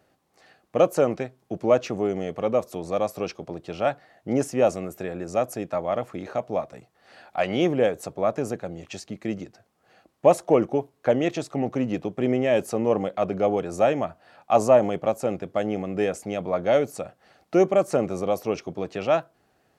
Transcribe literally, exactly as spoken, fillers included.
Проценты, уплачиваемые продавцу за рассрочку платежа, не связаны с реализацией товаров и их оплатой. Они являются платой за коммерческий кредит. Поскольку к коммерческому кредиту применяются нормы о договоре займа, а займы и проценты по ним эн дэ эс не облагаются, то и проценты за рассрочку платежа